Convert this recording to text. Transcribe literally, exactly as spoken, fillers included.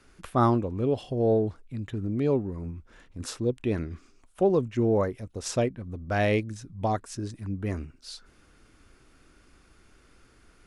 found a little hole into the meal room and slipped in, full of joy at the sight of the bags, boxes, and bins.